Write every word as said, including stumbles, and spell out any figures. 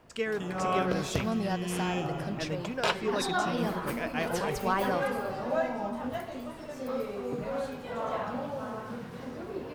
Scared no, to get rid of things. I'm on the other side of the country. And they do not feel like a team. Like I, I, That's I, wild.